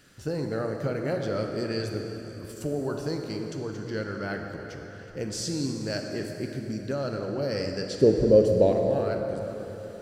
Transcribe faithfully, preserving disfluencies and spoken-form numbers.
thing they're on the cutting edge of. It is the forward thinking towards regenerative agriculture and seeing that if it could be done in a way that still promotes the bottom line.